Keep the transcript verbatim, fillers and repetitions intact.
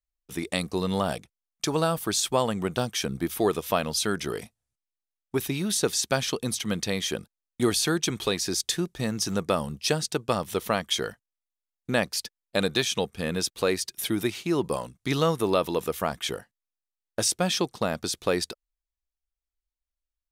of the ankle and leg to allow for swelling reduction before the final surgery. With the use of special instrumentation, your surgeon places two pins in the bone just above the fracture. Next, an additional pin is placed through the heel bone below the level of the fracture. A special clamp is placed